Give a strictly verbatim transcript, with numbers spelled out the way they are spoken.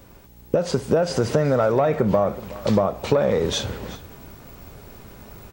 That's the, that's the thing that I like about, about plays.